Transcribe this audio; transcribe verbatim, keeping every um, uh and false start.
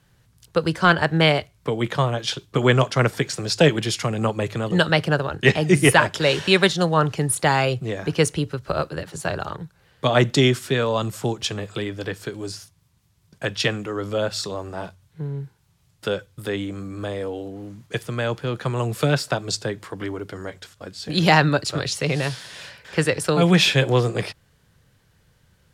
but we can't admit. But we can't actually, but we're not trying to fix the mistake. We're just trying to not make another not one. Not make another one. Yeah. Exactly. Yeah. The original one can stay yeah. because people have put up with it for so long. But I do feel, unfortunately, that if it was a gender reversal on that, mm. that the male, if the male pill had come along first, that mistake probably would have been rectified sooner. Yeah, much, but, much sooner. Because it's all... I wish it wasn't the case.